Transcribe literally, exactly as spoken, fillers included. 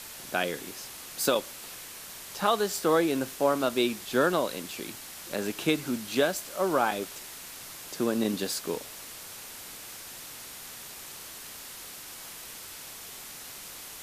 diaries. So, tell this story in the form of a journal entry as a kid who just arrived to a ninja school.